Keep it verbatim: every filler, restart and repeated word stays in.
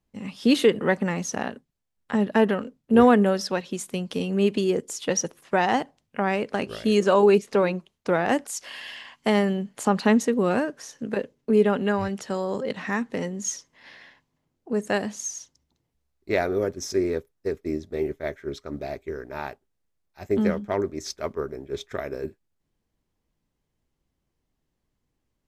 Yeah, he should recognize that. I I don't, no one knows what he's thinking. Maybe it's just a threat, right? Like Right. he's always throwing threats and sometimes it works, but we don't know until it happens with us. Yeah, we want to see if if these manufacturers come back here or not. I think they'll Mm. probably be stubborn and just try to